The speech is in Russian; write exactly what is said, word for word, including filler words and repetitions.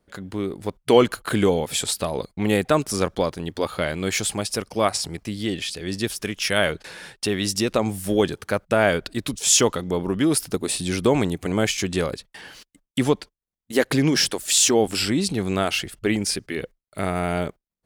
как бы вот только клево все стало. У меня и там-то зарплата неплохая, но еще с мастер-классами ты едешь, тебя везде встречают, тебя везде там вводят, катают, и тут все как бы обрубилось, ты такой сидишь дома и не понимаешь, что делать. И вот я клянусь, что все в жизни в нашей, в принципе,